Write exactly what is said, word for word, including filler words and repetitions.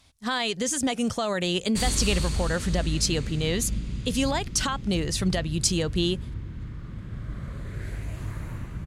Hi, this is Megan Cloherty, investigative reporter for W T O P News. If you like top news from W T O P,